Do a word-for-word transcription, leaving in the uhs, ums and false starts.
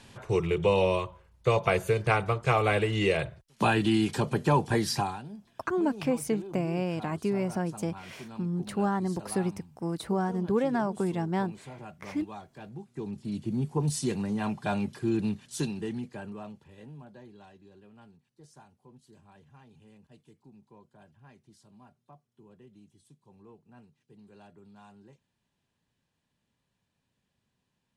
ผลหรือบ่ต่อไปเชิญทานฟังข่าวรายละเอียดไปดีข้าพเจ้าไพศาล꽉 막혀 있을 때 라디오에서 이제 음, 좋아하는 목소리 듣고 좋아하는 노래 나오고 이러면 큰